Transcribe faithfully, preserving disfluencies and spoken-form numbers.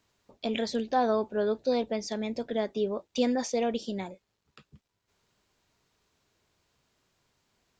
El resultado o producto del pensamiento creativo tiende a ser original.